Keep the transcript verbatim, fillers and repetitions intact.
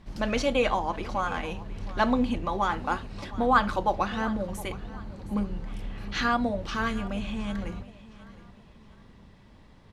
มันไม่ใช่ day off อีควายแล้วมึงเห็นเมื่อวานปะเมื่อวานเขาบอกว่าห้าโมงเสร็จมึงห้าโมงผ้ายังไม่แห้งเลย